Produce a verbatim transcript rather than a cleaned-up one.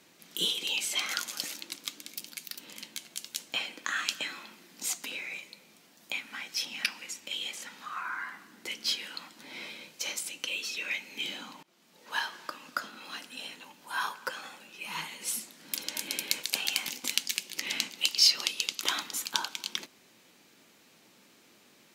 eating sounds. And I am Spirit, and my channel is A S M R The Chew. Just in case you're new, welcome, come on in, welcome, yes. And make sure you thumbs up